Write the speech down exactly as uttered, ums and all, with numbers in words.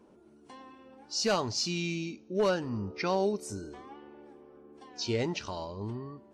向西问周子，前程